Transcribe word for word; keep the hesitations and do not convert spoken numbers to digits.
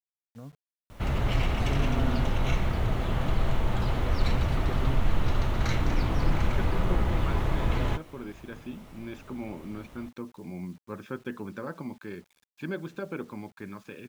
¿no? Por decir así, no es como, no es tanto como, por eso te comentaba como que sí me gusta, pero como que no sé,